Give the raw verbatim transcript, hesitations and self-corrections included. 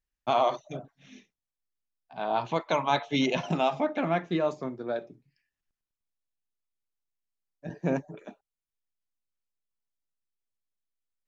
اه. آه، هفكر معاك فيه. انا هفكر معاك فيه اصلا دلوقتي.